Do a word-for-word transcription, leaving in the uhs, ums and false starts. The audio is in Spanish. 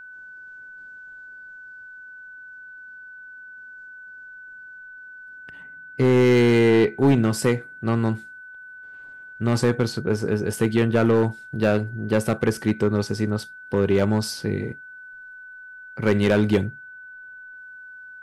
Eh, uy, no sé, no, no, no sé, pero es- es- este guión ya lo, ya, ya está prescrito, no sé si nos podríamos eh, reñir al guión.